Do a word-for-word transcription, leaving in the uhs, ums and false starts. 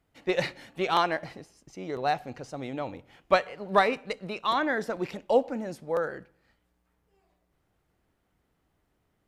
The, the honor, see, you're laughing because some of you know me. But, right, the, the honor is that we can open his word